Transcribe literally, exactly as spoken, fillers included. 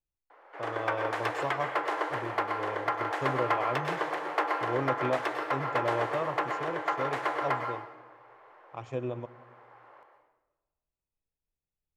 فأنا بانصحك بال بالخبرة اللي عندي، وباقول لك لأ، أنت لو هتعرف تشارك، شارك أفضل عشان لمّا